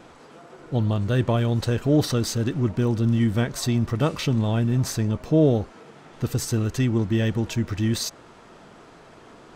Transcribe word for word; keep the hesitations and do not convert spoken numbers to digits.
On Monday, BioNTech also said it would build a new vaccine production line in Singapore. The facility will be able to produce